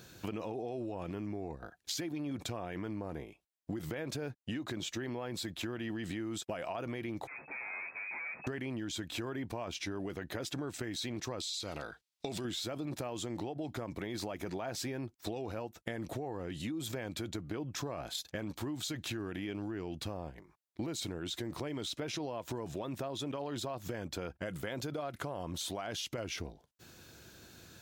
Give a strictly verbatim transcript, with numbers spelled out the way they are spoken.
seven thousand one and more, saving you time and money. With Vanta, you can streamline security reviews by automating trading your security posture with a customer-facing trust center. Over seven thousand global companies like Atlassian, Flow Health, and Quora use Vanta to build trust and prove security in real time. Listeners can claim a special offer of one thousand dollars off Vanta at vanta dot com slash special.